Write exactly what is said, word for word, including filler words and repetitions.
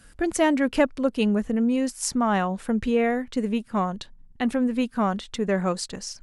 Prince Andrew kept looking with an amused smile from Pierre to the Vicomte, and from the Vicomte to their hostess.